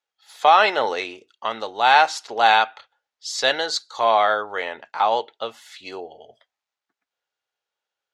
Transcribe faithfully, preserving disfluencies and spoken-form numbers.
Finally, on the last lap, Senna's car ran out of fuel.